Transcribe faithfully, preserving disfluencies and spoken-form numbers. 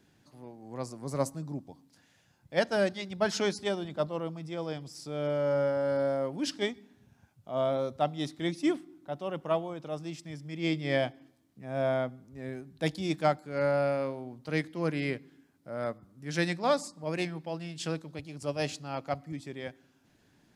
в возрастных группах. Это небольшое исследование, которое мы делаем с вышкой. Там есть коллектив, который проводит различные измерения, такие как траектории движения глаз во время выполнения человеком каких-то задач на компьютере,